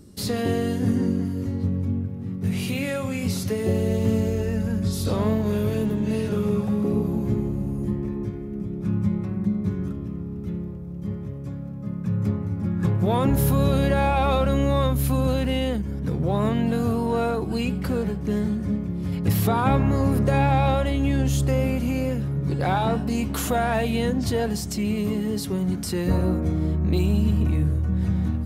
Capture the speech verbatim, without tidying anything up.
Here we stand, somewhere in the middle. One foot out and one foot in. No wonder what we could have been. If I moved out and you stayed here, would I be crying jealous tears when you tell me you